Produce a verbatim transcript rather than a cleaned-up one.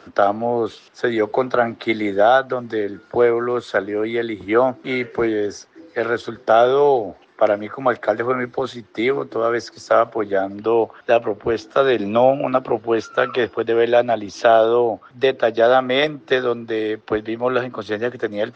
Estamos, se dio con tranquilidad, donde el pueblo salió y eligió, y pues el resultado para mí como alcalde fue muy positivo, toda vez que estaba apoyando la propuesta del no, una propuesta que después de haberla analizado detalladamente, donde pues vimos las inconsciencias que tenía el